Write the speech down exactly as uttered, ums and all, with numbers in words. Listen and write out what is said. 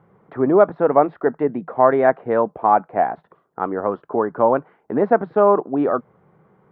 to a new episode of Unscripted, the Cardiac Hill podcast. I'm your host, Corey Cohen. In this episode, we are